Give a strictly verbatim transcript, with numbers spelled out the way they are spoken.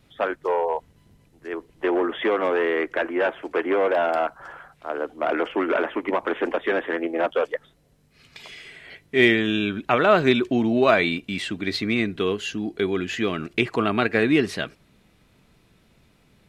salto de, de evolución o de calidad superior a, a, la, a, los, a las últimas presentaciones en eliminatorias. El, hablabas del Uruguay y su crecimiento, su evolución. ¿Es con la marca de Bielsa?